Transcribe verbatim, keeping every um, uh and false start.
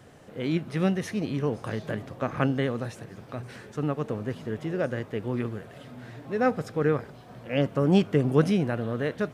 自分で好きに色を変えたりとか判例を出したりとか、そんなこともできている地図が大体ごびょうぐらいできる。でなおかつこれは、えー、と にてんごジー になるので、ちょっ